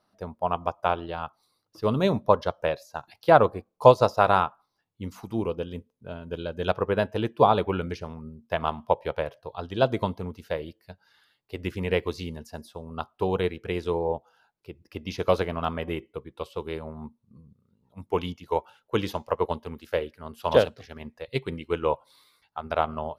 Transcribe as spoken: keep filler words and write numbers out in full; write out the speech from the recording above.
è un po' una battaglia, secondo me, un po' già persa. È chiaro che cosa sarà in futuro dell'in ehm, del della proprietà intellettuale, quello invece è un tema un po' più aperto. Al di là dei contenuti fake, che definirei così, nel senso un attore ripreso che che dice cose che non ha mai detto, piuttosto che un mhmm, un politico, quelli son proprio contenuti fake, non sono Certo. semplicemente e quindi quello andranno